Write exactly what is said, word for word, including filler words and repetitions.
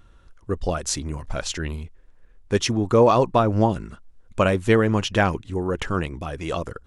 replied Signor Pastrini, "that you will go out by one, but I very much doubt your returning by the other."